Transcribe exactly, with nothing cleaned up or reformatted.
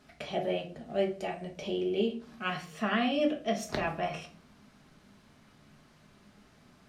cerrig oedd gan y teulu a thair ystafell